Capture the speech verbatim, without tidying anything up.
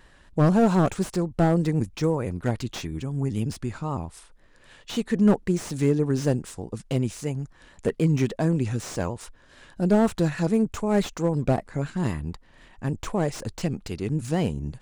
While her heart was still bounding with joy and gratitude on William's behalf, she could not be severely resentful of anything that injured only herself, and after having twice drawn back her hand, and twice attempted in vain